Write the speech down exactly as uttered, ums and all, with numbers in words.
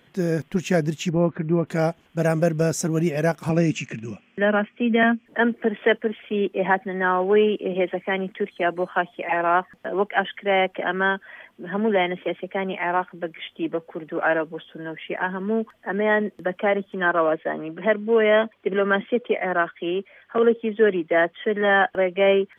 تورکیا درچی بەوە کردووە کە بەرامبەر بە سەروەری عێراق هەڵەیەکی کردووە. لە ڕاستیدا ئەم پرسە پرسی هاتنەناوەی هێزەکانی تورکیا بۆ خاکی عێراق وەک ئاشکرایە کە ئەمە هەموو لایەنە سیاسیەکانی عێراق بەگشتی بە کورد و عەرەب و سونە و شیعە هەموو ئەمەیان بەکارێکی ناڕەوازانی هەر بۆیە دیپلۆماسیەتی عێراقی هەوڵێکی زۆری دا چ لە ڕێگای